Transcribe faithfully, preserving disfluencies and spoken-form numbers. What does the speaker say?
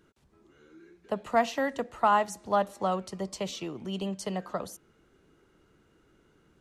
The pressure deprives blood flow to the tissue, leading to necrosis.